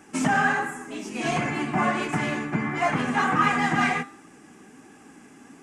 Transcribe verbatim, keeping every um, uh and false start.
Schatz, ich gehe in die Politik, wer mich auf meine Welt